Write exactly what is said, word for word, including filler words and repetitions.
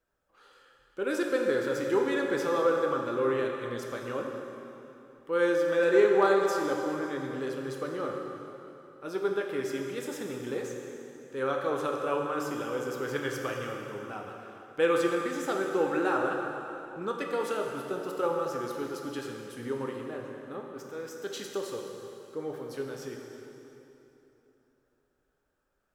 Pero es depende, o sea, si yo hubiera empezado a ver The Mandalorian en español, pues me daría igual si la ponen en inglés o en español. Haz de cuenta que si empiezas en inglés, te va a causar traumas si la ves después en español doblada. Pero si la empiezas a ver doblada, no te causa pues, tantos traumas si después la escuchas en su idioma original, ¿no? Está, está chistoso cómo funciona así.